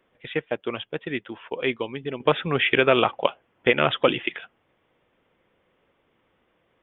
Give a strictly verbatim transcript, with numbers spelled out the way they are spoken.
che si effettua una specie di tuffo e i gomiti non possono uscire dall'acqua, pena la squalifica.